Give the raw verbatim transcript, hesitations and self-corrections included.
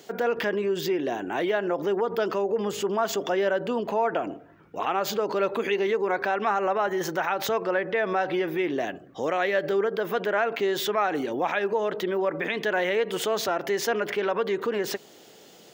dalka New Zealand ayaa noqday wadanka ugu musuqmaasuqa yar adduunka oo dhan waxaana sidoo kale ku xigay iyaguna kaalmaha labaad iyo saddexaad soo galay Denmark iyo Finland hore ayaa dawladda federaalka ee Soomaaliya waxay uga hortimi warbixintan ay hay'addu soo saartay sanadkii laba kun iyo